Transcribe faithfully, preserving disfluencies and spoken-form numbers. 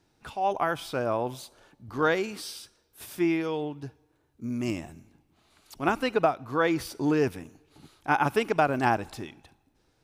call ourselves grace-filled men. When I think about grace living, I think about an attitude.